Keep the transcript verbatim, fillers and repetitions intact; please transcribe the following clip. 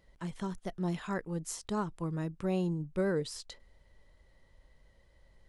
I thought that my heart would stop or my brain burst.